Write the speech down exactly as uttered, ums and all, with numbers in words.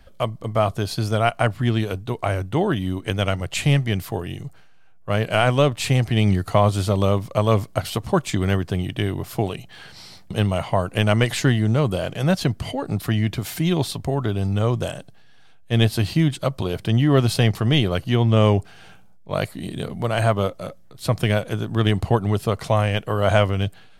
about this is that I, I really adore, I adore you, and that I'm a champion for you, right? I love championing your causes. I love, I love, I support you in everything you do fully in my heart. And I make sure you know that. And that's important for you to feel supported and know that. And it's a huge uplift. And you are the same for me. Like, you'll know, like, you know, when I have a, a something I, really important with a client, or I have an,